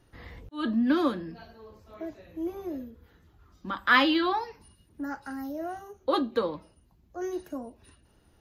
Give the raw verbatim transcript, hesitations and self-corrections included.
Good noon. Good noon. Maayong. Maayong. Udto. Udto.